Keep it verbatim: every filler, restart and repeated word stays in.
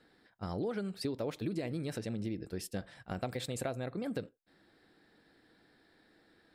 ложен в силу того, что люди, они не совсем индивиды. То есть там, конечно, есть разные аргументы.